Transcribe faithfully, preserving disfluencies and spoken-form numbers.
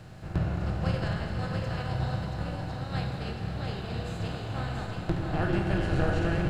Our defenses are strength.